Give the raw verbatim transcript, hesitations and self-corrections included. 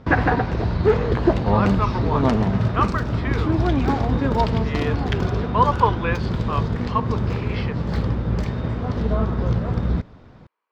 Well, that's number one. Number two is develop a list of publications